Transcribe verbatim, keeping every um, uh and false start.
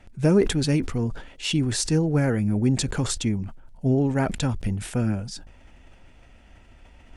Though it was April, she was still wearing a winter costume, all wrapped up in furs.